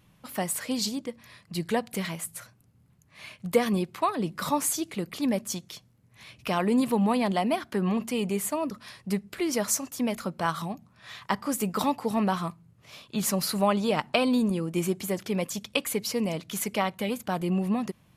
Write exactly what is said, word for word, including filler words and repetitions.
surface rigide du globe terrestre. Dernier point, les grands cycles climatiques. Car le niveau moyen de la mer peut monter et descendre de plusieurs centimètres par an à cause des grands courants marins. Ils sont souvent liés à El Niño, des épisodes climatiques exceptionnels qui se caractérisent par des mouvements de